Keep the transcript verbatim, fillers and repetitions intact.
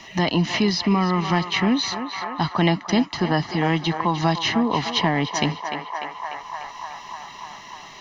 The infused moral virtues are connected to the theological virtue of charity.